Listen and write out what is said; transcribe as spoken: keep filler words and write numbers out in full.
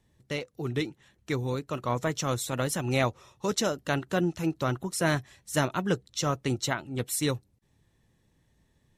tệ ổn định, kiều hối còn có vai trò xóa đói giảm nghèo, hỗ trợ cán cân thanh toán quốc gia, giảm áp lực cho tình trạng nhập siêu.